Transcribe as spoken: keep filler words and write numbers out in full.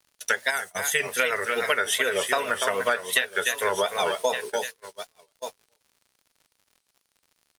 destacar el centre de recuperació de fauna salvatge que es troba al poble.